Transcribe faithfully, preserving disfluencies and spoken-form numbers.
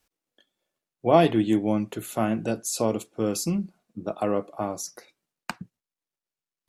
“Why do you want to find that sort of person?” the Arab asked.